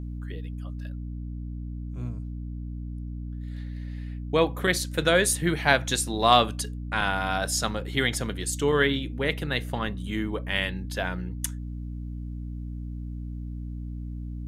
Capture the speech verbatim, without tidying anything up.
creating content. Mm. Well, Chris, for those who have just loved uh, some hearing some of your story, where can they find you and um,